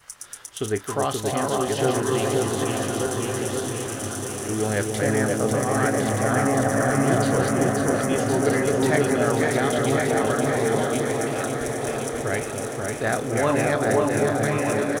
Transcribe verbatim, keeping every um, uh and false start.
So they cross the cancel each other. We only have ten amps. Right, right. That one amp.